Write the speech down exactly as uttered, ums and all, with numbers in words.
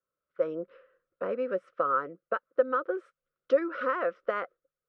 thing, baby was fine. But the mothers do have that